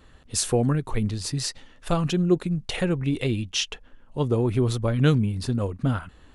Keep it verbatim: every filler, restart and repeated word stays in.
His former acquaintances found him looking terribly aged, although he was by no means an old man.